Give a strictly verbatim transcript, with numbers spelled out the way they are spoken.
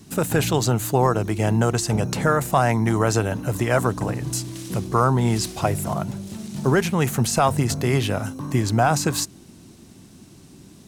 Officials in Florida began noticing a terrifying new resident of the Everglades, the Burmese python. Originally from Southeast Asia, these massive